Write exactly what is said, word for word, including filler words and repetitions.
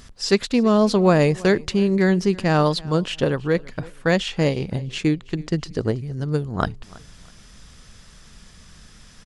Sixty miles away, thirteen Guernsey cows munched at a rick of fresh hay and chewed contentedly in the moonlight.